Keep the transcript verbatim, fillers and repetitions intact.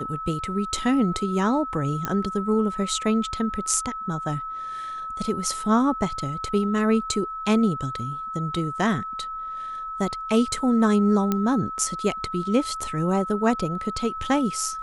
it would be to return to Yalbury under the rule of her strange-tempered stepmother, that it was far better to be married to anybody than do that, that eight or nine long months had yet to be lived through ere the wedding could take place.